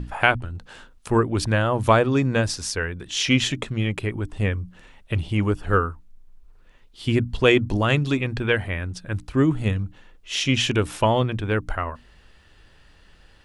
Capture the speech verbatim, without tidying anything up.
happened, for it was now vitally necessary that she should communicate with him and he with her. He had played blindly into their hands, and through him she should have fallen into their power.